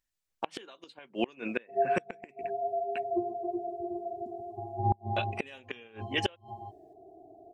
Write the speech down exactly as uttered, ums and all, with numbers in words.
사실 나도 잘 모르는데 아 그냥 그 예전